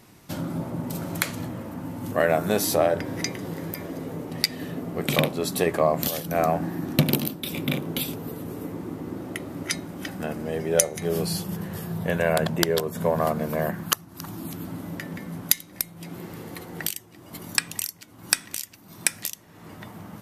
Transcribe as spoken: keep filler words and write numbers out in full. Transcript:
right on this side, which I'll just take off right now. And then maybe that will give us an idea what's going on in there.